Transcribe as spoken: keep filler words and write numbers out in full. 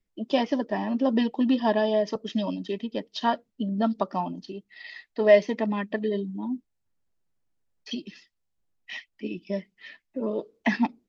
कैसे बताया, मतलब बिल्कुल भी हरा या ऐसा कुछ नहीं होना चाहिए, ठीक है, अच्छा एकदम पका होना चाहिए। तो वैसे टमाटर ले लेना। ठीक। ठीक है। तो